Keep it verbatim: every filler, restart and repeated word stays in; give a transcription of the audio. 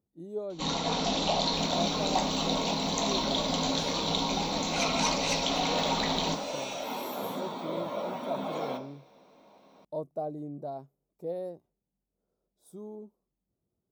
iyoli otalinda ke su